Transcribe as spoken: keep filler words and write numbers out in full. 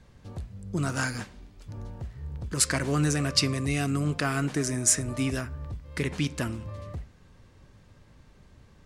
Una daga. Los carbones en la chimenea nunca antes encendida crepitan.